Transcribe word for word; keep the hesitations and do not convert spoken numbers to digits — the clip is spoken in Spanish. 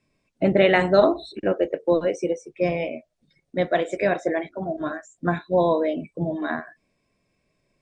Entre las dos, lo que te puedo decir es que me parece que Barcelona es como más, más joven, es como más,